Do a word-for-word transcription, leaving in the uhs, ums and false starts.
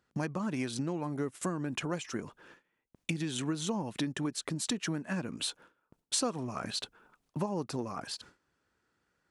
My body is no longer firm and terrestrial. It is resolved into its constituent atoms, subtilized, volatilized.